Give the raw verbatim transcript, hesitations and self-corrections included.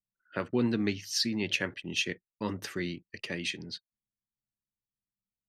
have won the Meath Senior Championship on three occasions.